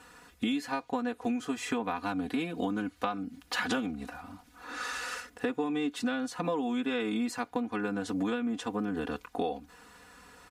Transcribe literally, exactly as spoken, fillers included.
이 사건의 공소시효 마감일이 오늘 밤 자정입니다. 대검이 지난 삼월 오일에 이 사건 관련해서 무혐의 처분을 내렸고